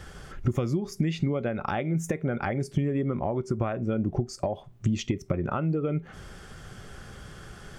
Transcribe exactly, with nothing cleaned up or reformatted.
Du versuchst nicht nur deinen eigenen Stack und dein eigenes Turnierleben im Auge zu behalten, sondern du guckst auch, wie steht es bei den anderen.